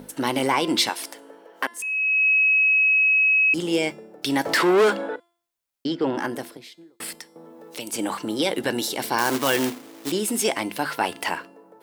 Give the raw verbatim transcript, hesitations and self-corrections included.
meine Leidenschaft. Familie, die Natur, Bewegung an der frischen Luft. Wenn Sie noch mehr über mich erfahren wollen, lesen Sie einfach weiter.